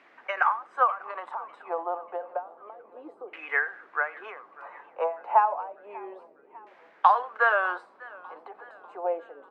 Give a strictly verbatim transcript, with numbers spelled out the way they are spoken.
And also, I'm going to talk to you a little bit about my diesel heater right here, and how I use all of those in different situations.